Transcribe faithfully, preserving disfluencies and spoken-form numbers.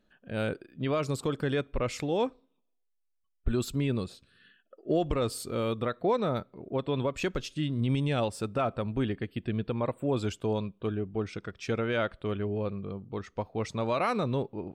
Э, неважно, сколько лет прошло, плюс-минус, образ э, дракона, вот он вообще почти не менялся. Да, там были какие-то метаморфозы, что он то ли больше как червяк, то ли он больше похож на варана, но